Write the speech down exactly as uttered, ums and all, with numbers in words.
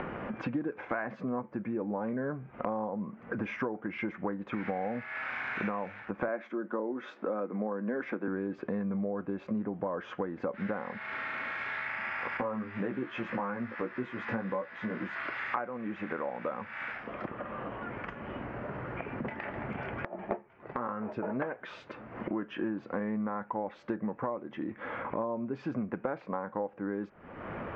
To get it fast enough to be a liner, um, the stroke is just way too long. You know, the faster it goes, uh, the more inertia there is, and the more this needle bar sways up and down. Um, maybe it's just mine, but this was ten bucks, and it was, I don't use it at all now. On to the next, which is a knockoff Stigma Prodigy. Um, this isn't the best knockoff there is.